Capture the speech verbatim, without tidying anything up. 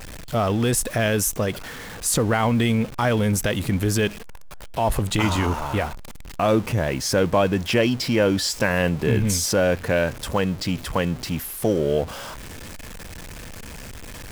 uh, list as like surrounding islands that you can visit off of Jeju. Ah. Yeah. Okay, so by the J T O standards, mm-hmm. circa twenty twenty-four,